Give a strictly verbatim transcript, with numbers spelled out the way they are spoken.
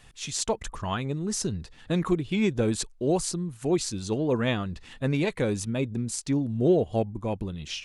She stopped crying and listened, and could hear those awesome voices all around, and the echoes made them still more hobgoblinish.